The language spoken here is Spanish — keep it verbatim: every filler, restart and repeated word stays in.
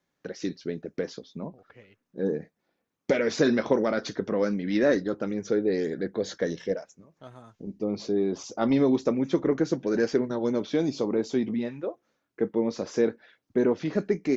trescientos veinte pesos, ¿no? Okay. Eh, pero es el mejor guarache que he probado en mi vida y yo también soy de, de cosas callejeras, ¿no? Ajá. Entonces, a mí me gusta mucho, creo que eso podría ser una buena opción y sobre eso ir viendo qué podemos hacer. Pero fíjate que